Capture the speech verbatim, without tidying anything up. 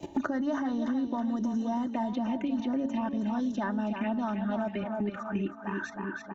همکاری حقیقی با مدیریت در جهت ایجاد تغییرهایی که عملکرد آنها را بهبود خواهید بخش.